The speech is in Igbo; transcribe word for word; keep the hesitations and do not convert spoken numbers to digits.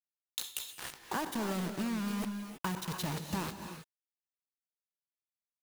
Achọrọ m iri achịcha taa.